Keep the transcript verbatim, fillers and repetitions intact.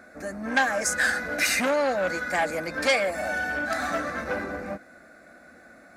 The nice, pure Italian girl.